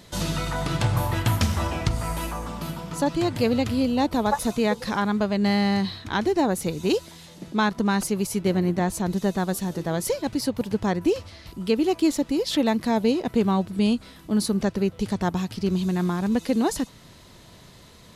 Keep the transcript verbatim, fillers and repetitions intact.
සතියක් ගෙවිලා ගිහිල්ලා තවත් සතියක් ආරම්භ වෙන අද දවසේදී මාර්තු මාසයේ විසි දෙවැනිදා සඳුදා දවස් අද දවසේ අපි සුපුරුදු පරිදි ගෙවිලා ගිය සතියේ ශ්‍රී ලංකාවේ අපේ මව්භූමියේ උණුසුම් තත්ත්වෙtti කතා බහ කිරීම එහෙමනම් ආරම්භ කරනවා.